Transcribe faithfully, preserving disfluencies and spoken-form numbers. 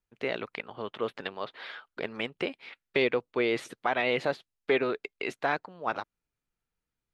a lo que nosotros tenemos en mente, pero pues para esas, pero está como adaptado